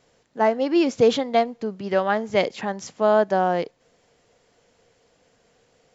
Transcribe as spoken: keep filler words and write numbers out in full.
like maybe you station them to be the ones that transfer the